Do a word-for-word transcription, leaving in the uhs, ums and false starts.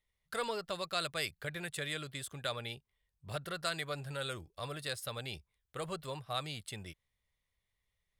అక్రమ తవ్వకాలపై కఠిన చర్యలు తీసుకుంటామని, భద్రతా నిబంధనలు అమలు చేస్తామని ప్రభుత్వం హామీ ఇచ్చింది.